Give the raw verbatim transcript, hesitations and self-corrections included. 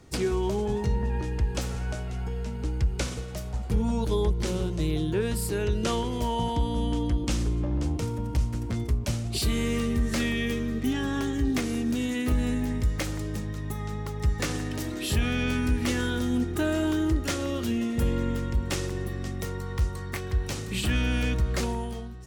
Pour entonner le seul nom, Jésus bien-aimé, je viens t'adorer. Je